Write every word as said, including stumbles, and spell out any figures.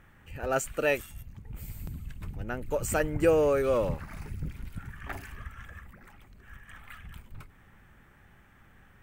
Alas trek. Menangkok Sanjo iko.